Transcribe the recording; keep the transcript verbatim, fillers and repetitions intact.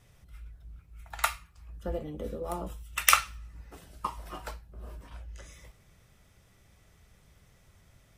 Plug it into the wall.